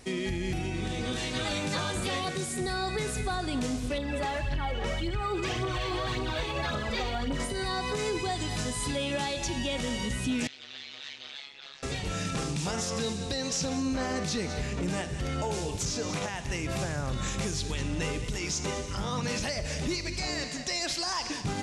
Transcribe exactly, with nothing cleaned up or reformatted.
Outside the snow is falling and friends are piling you. Oh, it's lovely weather for sleigh ride together with you. Must have been some magic in that old silk hat they found, 'cause when they placed it on his head, he began to dance like